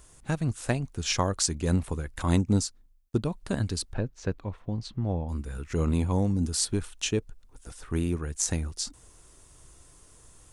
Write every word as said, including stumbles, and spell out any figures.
Having thanked the sharks again for their kindness, the doctor and his pet set off once more on their journey home in the swift ship with the three red sails.